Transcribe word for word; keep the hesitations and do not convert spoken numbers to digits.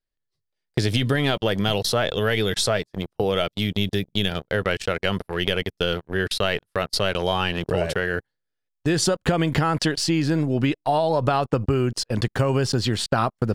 Because if you bring up like metal sight, regular sights, and you pull it up, you need to, you know, everybody shot a gun before. You got to get the rear sight, front sight aligned, and pull right. the trigger. This upcoming concert season will be all about the boots, and Tecovas is your stop for the